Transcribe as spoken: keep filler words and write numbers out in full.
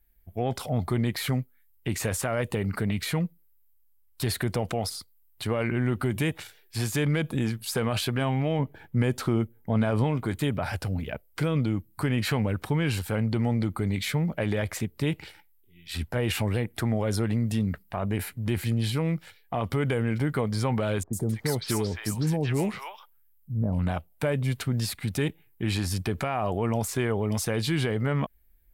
rentre en connexion et que ça s'arrête à une connexion, qu'est-ce que t'en penses? Tu vois, le, le côté, j'essaie de mettre, et ça marchait bien un moment, mettre en avant le côté, bah attends, il y a plein de connexions. Moi, le premier, je vais faire une demande de connexion, elle est acceptée. J'ai pas échangé avec tout mon réseau LinkedIn. Par déf- définition, un peu d'amener le truc en disant, bah c'est comme ça, on s'est dit bonjour, mais on n'a pas du tout discuté. Et j'hésitais pas à relancer, relancer là-dessus. J'avais même